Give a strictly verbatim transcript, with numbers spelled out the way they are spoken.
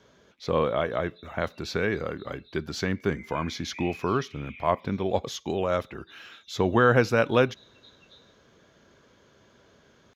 So I, I have to say, I, I did the same thing, pharmacy school first and then popped into law school after. So where has that led you?